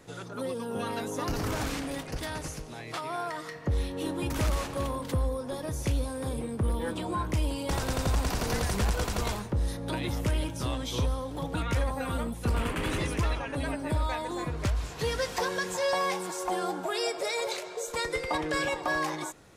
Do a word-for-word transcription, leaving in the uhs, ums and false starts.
We rise up from the dust. Oh, here we go, go, go. Let the ceiling grow. You won't be alone. Let's never fall. Don't be afraid to show what we're going for. This is what we know. Here we come back to life. We're still breathing. Standing up, everybody.